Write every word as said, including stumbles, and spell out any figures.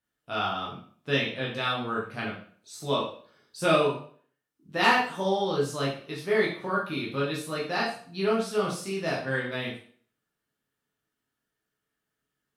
um, thing, a downward kind of slope. So that hole is like, it's very quirky, but it's like that, you don't just don't see that very many.